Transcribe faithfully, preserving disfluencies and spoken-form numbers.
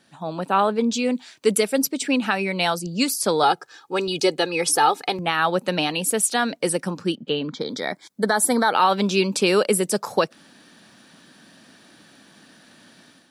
home with Olive and June, the difference between how your nails used to look when you did them yourself and now with the Mani system is a complete game changer. The best thing about Olive and June too is it's a quick